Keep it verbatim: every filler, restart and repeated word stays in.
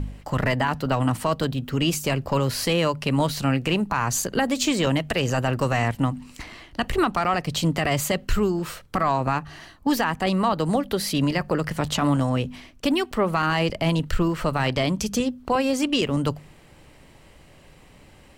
corredato da una foto di turisti al Colosseo che mostrano il Green Pass, la decisione presa dal governo. La prima parola che ci interessa è proof, prova, usata in modo molto simile a quello che facciamo noi. Can you provide any proof of identity? Puoi esibire un documento